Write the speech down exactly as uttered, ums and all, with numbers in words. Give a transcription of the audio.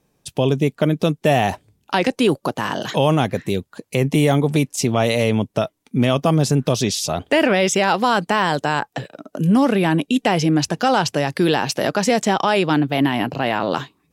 Politiikka nyt on tää. Aika tiukka täällä. On aika tiukka. En tiedä, onko vitsi vai ei, mutta me otamme sen tosissaan. Terveisiä vaan täältä Norjan itäisimmästä kalastajakylästä, joka sijaitsee aivan Venäjän rajalla.